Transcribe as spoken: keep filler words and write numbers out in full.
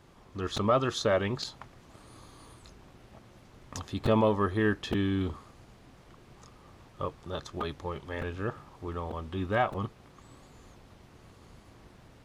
there's some other settings. If you come over here to, oh, that's Waypoint Manager. We don't want to do that one.